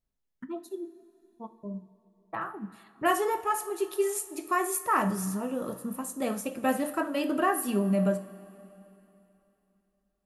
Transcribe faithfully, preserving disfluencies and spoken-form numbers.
Ai, que bom. Tá. Brasília é próximo de, quis- de quais estados? Olha, eu não faço ideia. Eu sei que Brasília fica no meio do Brasil, né? Bas-